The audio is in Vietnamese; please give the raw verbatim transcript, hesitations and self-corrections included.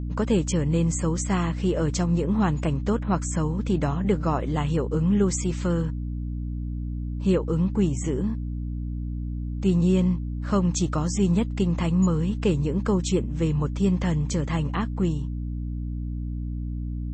có thể trở nên xấu xa khi ở trong những hoàn cảnh tốt hoặc xấu thì đó được gọi là hiệu ứng Lucifer. Hiệu ứng quỷ dữ. Tuy nhiên, không chỉ có duy nhất Kinh Thánh mới kể những câu chuyện về một thiên thần trở thành ác quỷ.